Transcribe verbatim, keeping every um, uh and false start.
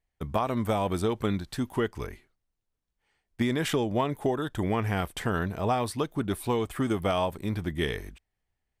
The bottom valve is opened too quickly. The initial one quarter to one half turn allows liquid to flow through the valve into the gauge.